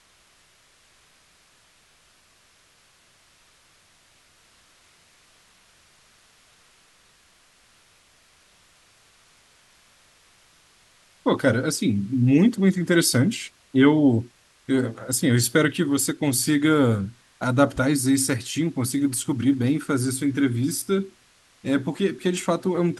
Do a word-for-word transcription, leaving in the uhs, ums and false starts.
Pô, cara, assim, muito, muito interessante. Eu, eu, assim, eu espero que você consiga adaptar isso aí certinho, consiga descobrir bem, fazer sua entrevista. É porque, porque de fato é um